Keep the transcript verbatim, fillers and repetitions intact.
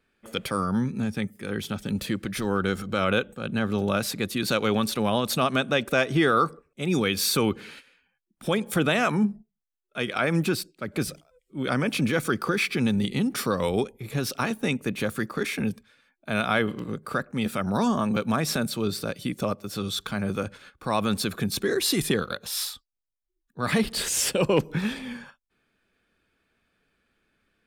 the term. I think there's nothing too pejorative about it, but nevertheless, it gets used that way once in a while. It's not meant like that here. Anyways, so point for them. I, I'm just like, because I mentioned Jeffrey Christian in the intro, because I think that Jeffrey Christian, and I correct me if I'm wrong, but my sense was that he thought this was kind of the province of conspiracy theorists, right? So